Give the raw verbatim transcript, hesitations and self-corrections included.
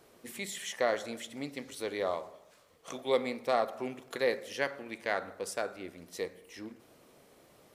benefícios fiscais de investimento empresarial regulamentado por um decreto já publicado no passado dia vinte e sete de julho,